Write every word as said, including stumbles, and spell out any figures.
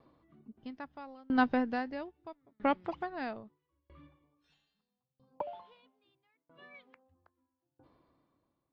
Quem tá falando, na verdade, é o próprio Papai Noel.